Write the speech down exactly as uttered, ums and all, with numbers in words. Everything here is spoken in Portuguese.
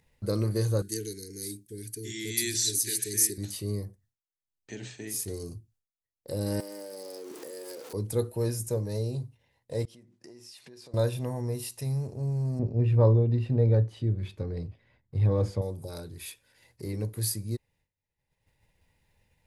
Dano verdadeiro, né? Não importa o quanto de Isso, resistência ele perfeito. tinha. Perfeito. Sim. É, é, outra coisa também é que esses personagens normalmente têm um- uns valores negativos também em relação ao Darius. Ele não conseguia